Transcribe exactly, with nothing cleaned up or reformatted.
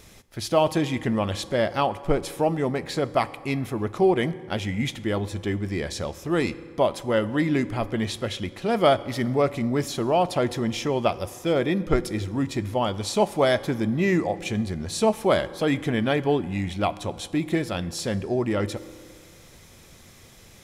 For starters, you can run a spare output from your mixer back in for recording, as you used to be able to do with the S L three. But where Reloop have been especially clever is in working with Serato to ensure that the third input is routed via the software to the new options in the software. So you can enable use laptop speakers and send audio to